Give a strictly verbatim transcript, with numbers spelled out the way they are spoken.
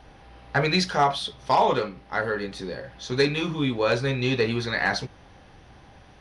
I mean, these cops followed him, I heard, into there. So they knew who he was, and they knew that he was going to ask him